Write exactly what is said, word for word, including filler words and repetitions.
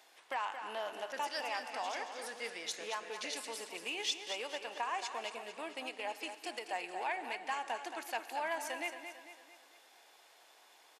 Pra, në në katër reaktor janë përgjigjur pozitivisht dhe jo vetëm kaq, por ne kemi bërë dhe një grafik të detajuar me data të përcaktuara se ne